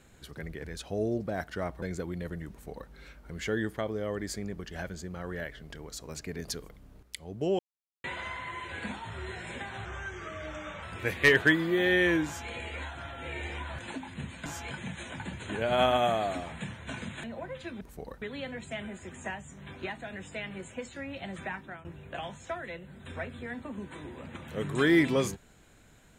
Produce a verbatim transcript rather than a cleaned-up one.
We're going to get this whole backdrop of things that we never knew before. I'm sure you've probably already seen it, but you haven't seen my reaction to it, so let's get into it. Oh boy. There he is. Yeah. In order to really understand his success, you have to understand his history and his background that all started right here in Kahuku. Agreed. Let's